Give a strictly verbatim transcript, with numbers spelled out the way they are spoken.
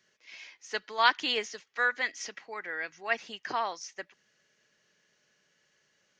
Zablocki is a fervent supporter of what he calls the